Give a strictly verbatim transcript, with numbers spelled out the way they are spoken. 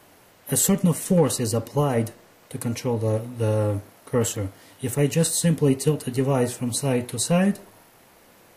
a certain force is applied to control the, the cursor. If I just simply tilt the device from side to side,